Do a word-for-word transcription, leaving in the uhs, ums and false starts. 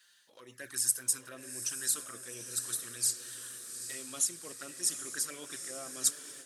ahorita que se estén centrando mucho en eso, creo que hay otras cuestiones eh, más importantes y creo que es algo que queda más